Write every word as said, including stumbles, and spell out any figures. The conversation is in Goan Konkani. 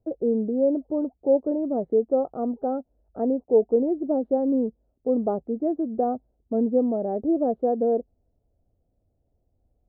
इंडियेन पूण कोंकणी भाशेचो आमकां आनी कोंकणीच भाशा न्ही पूण बाकीचे सुद्दां म्हणजे मराठी भाशा धर